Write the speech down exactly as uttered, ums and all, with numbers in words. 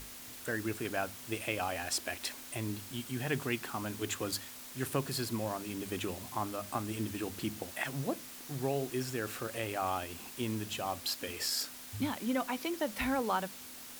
very briefly about the A I aspect. And you, you had a great comment, which was your focus is more on the individual, on the on the individual people. What role is there for A I in the job space? Yeah, you know, I think that there are a lot of